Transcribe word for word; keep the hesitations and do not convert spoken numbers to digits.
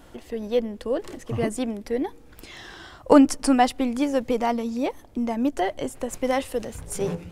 für jeden Ton. Es gibt Aha. ja sieben Töne. Und zum Beispiel diese Pedale hier in der Mitte ist das Pedal für das C.